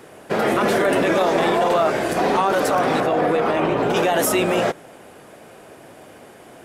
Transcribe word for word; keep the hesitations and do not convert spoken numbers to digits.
I'm just ready to go, man. You know what? Uh, all the talking is over with, man. He got to see me.